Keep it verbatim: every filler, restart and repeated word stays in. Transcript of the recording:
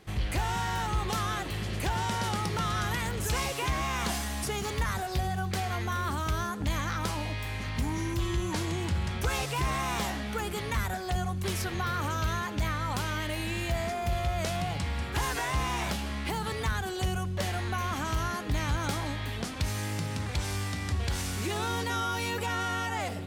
Come on, come on and take it. Take another little bit of my heart now. Ooh, break it, break another little piece of my heart now, honey. Yeah. Have it, have another little bit of my heart now. You know you got it.